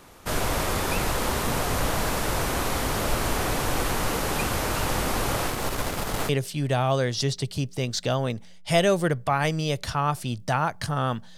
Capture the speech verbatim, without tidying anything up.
A few dollars just to keep things going. Head over to buy me a coffee dot com